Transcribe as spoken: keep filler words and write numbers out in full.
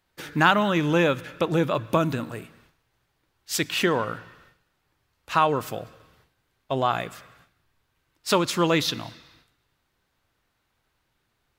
not only live, but live abundantly, secure, powerful, alive. So it's relational.